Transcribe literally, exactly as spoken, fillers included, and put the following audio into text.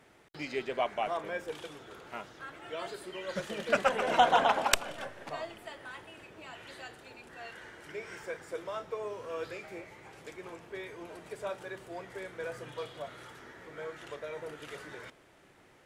दीजिए जब आप बात हाँ, मैं सेंटर में हाँ यहाँ से शुरू होगा। नहीं, सलमान तो नहीं थे, लेकिन उन पे उन, उनके साथ मेरे फ़ोन पे मेरा संपर्क था, तो मैं उनको बता रहा था मुझे कैसी लगी।